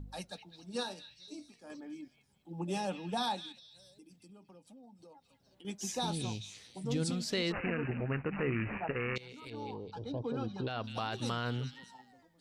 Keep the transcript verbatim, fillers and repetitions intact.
a estas comunidades típicas de Melville, comunidades rurales, del interior profundo. En este sí, caso, yo no sé si en algún momento te viste no, no, eh, esa película Batman